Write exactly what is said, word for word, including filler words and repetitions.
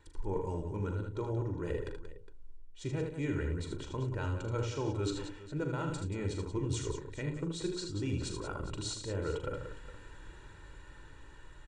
Poor old woman adored Reb. She had earrings which hung down to her shoulders, and the mountaineers of Hunsrück came from six leagues around to stare at her.